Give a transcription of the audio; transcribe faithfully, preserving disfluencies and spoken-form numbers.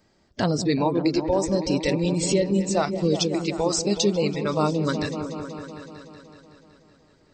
Danas bi mogli biti poznati termini sjednica koje će biti posvećene imenovanju mandatnika.